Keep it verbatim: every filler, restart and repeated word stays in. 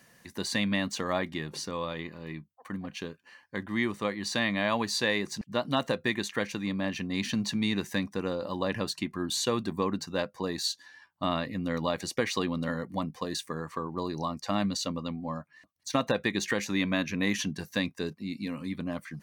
the same answer I give. So I, I pretty much uh, agree with what you're saying. I always say it's not, not that big a stretch of the imagination to me to think that a, a lighthouse keeper is so devoted to that place uh, in their life, especially when they're at one place for, for a really long time, as some of them were. It's not that big a stretch of the imagination to think that, you know, even after